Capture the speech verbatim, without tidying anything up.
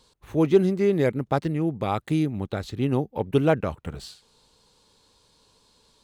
فوجین ہٕنٛدِ نیرنہٕ پتہٕ نِیوٗو باقٕے مُتٲثِریٖنو عبداللہ ڈاکٹرس۔